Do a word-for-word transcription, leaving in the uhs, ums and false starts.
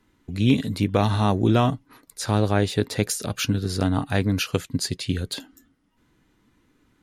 die Baha'u'llah zahlreiche Textabschnitte seiner eigenen Schriften zitiert.